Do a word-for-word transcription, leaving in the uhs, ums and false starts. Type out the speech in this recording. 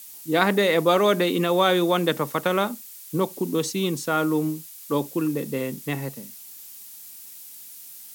yahde e barode ina wawi wonde to fatala nokkuɗo Siin Saalum ɗo kulɗe ɗe nehete.